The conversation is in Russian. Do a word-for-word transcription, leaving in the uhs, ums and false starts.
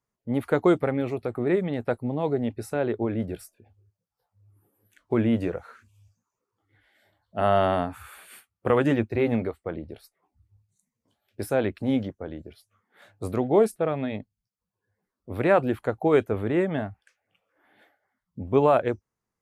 ни в какой промежуток времени так много не писали о лидерстве, о лидерах. А, проводили тренингов по лидерству, писали книги по лидерству. С другой стороны, вряд ли в какое-то время была